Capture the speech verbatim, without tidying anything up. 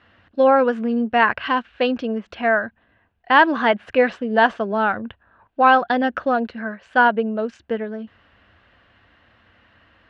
Laura was leaning back, half fainting with terror, Adelheid scarcely less alarmed, while Enna clung to her, sobbing most bitterly.